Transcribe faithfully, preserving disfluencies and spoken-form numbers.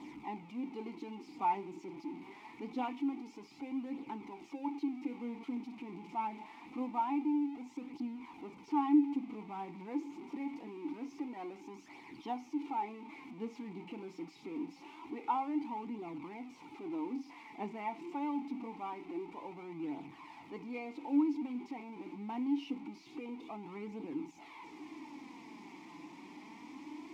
and due diligence by the city. The judgment is suspended until fourteenth February twenty twenty-five, providing the city with time to provide risk, threat, and risk analysis justifying this ridiculous expense. We aren't holding our breath for those, as they have failed to provide them for over a year. The D A has always maintained that money should be spent on residents